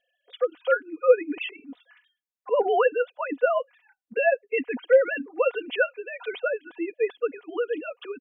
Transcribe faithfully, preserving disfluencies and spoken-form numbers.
from certain voting machines. Global Witness points out that its experiment wasn't just an exercise to see if Facebook is living up to its